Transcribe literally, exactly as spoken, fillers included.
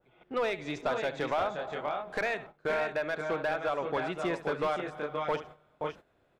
Nu există așa ceva. Cred că demersul de azi al opoziției este doar o